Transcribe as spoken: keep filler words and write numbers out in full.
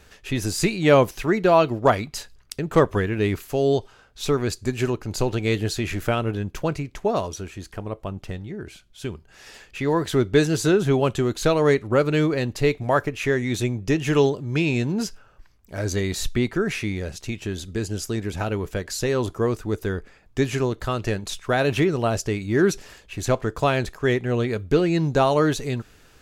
She's the C E O of Three Dog Right Incorporated, a full-service digital consulting agency she founded in twenty twelve, so she's coming up on ten years soon. She works with businesses who want to accelerate revenue and take market share using digital means. As a speaker, she uh, teaches business leaders how to affect sales growth with their digital content strategy. In the last eight years, she's helped her clients create nearly a billion dollars in